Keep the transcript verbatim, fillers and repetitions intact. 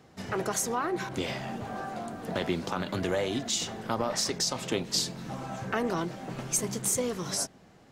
And a glass of wine? Yeah. Maybe in Planet Underage. How about six soft drinks? Hang on. You said you'd save us.